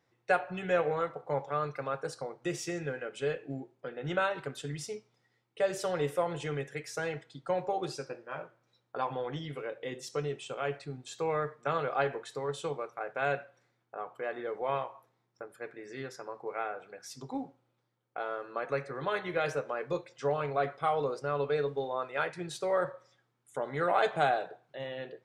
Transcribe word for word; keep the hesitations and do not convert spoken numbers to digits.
Étape numéro un pour comprendre comment est-ce qu'on dessine un objet ou un animal comme celui-ci. Quelles sont les formes géométriques simples qui composent cet animal? Alors, mon livre est disponible sur iTunes Store, dans le iBook Store, sur votre iPad. Alors, vous pouvez aller le voir. Ça me ferait plaisir, ça m'encourage. Merci beaucoup. Um, I'd like to remind you guys that my book, Drawing Like Paolo, is now available on the iTunes Store from your iPad. And